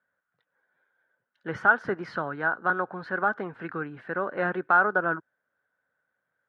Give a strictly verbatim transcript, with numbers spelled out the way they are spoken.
Le salse di soia vanno conservate in frigorifero e al riparo dalla luce.